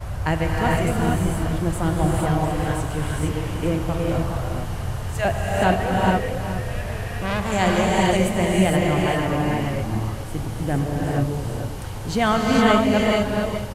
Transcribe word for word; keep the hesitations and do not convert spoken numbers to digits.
Avec toi, c'est ça, je me sens confiante, en sécurité et importante. Ça, ça et aller à s'installer à la campagne avec moi. C'est beaucoup d'amour. J'ai envie d'être là.